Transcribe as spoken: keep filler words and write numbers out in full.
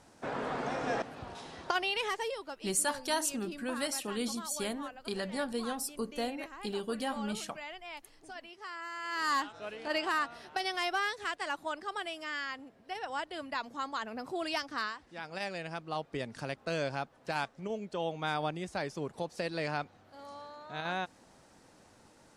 Les sarcasmes pleuvaient sur l'égyptienne et la bienveillance hautaine et les regards méchants.